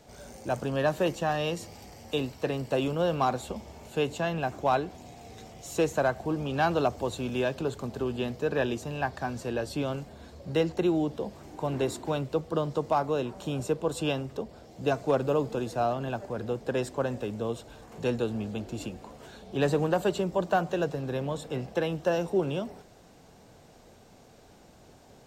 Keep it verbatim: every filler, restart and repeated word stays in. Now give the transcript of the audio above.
La primera fecha es el treinta y uno de marzo, fecha en la cual se estará culminando la posibilidad de que los contribuyentes realicen la cancelación del tributo con descuento pronto pago del quince por ciento de acuerdo a lo autorizado en el acuerdo trescientos cuarenta y dos del dos mil veinticinco. Y la segunda fecha importante la tendremos el treinta de junio,